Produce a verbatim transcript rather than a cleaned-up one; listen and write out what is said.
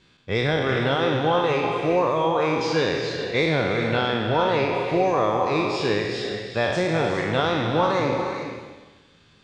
eight hundred nine one eight four zero eight six, eight hundred nine one eight four zero eight six, that's eight hundred nine one eight